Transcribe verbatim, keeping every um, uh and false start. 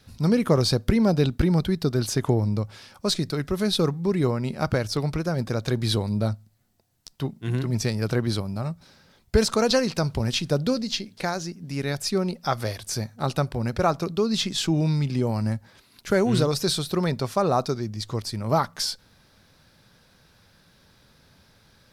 non mi ricordo se è prima del primo tweet o del secondo, ho scritto il professor Burioni ha perso completamente la Trebisonda. Tu, mm-hmm. tu mi insegni la Trebisonda, no? Per scoraggiare il tampone cita dodici casi di reazioni avverse al tampone, peraltro dodici su un milione. Cioè usa mm. lo stesso strumento fallato dei discorsi Novax.